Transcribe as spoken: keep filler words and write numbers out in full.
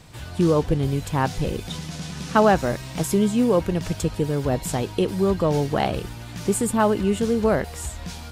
you open a new tab page. However, as soon as you open a particular website, it will go away. This is how it usually works.